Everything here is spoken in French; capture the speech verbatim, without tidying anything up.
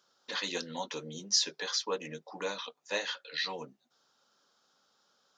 Le rayonnement domine se perçoit d'une couleur vert-jaune.